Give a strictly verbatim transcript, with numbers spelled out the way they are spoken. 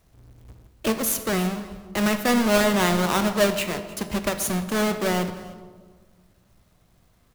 It was spring, and my friend Laura and I were on a road trip to pick up some thoroughbred